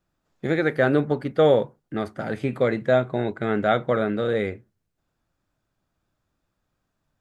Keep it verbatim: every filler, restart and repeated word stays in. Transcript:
Fíjate que ando un poquito nostálgico ahorita, como que me andaba acordando de,